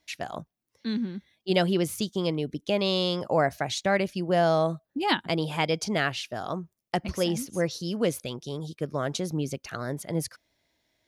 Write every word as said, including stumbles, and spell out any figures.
Nashville. Mm-hmm. You know, he was seeking a new beginning or a fresh start, if you will. Yeah. And he headed to Nashville, a Makes place sense. Where he was thinking he could launch his music talents and his